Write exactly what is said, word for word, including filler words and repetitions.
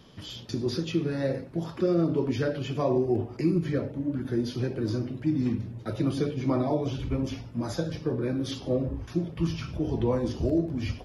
Se você estiver portando objetos de valor em via pública, isso representa um perigo. Aqui no centro de Manaus, nós tivemos uma série de problemas com furtos de cordões, roubos de